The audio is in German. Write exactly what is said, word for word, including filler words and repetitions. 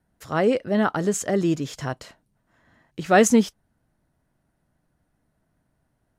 frei, wenn er alles erledigt hat. Ich weiß nicht,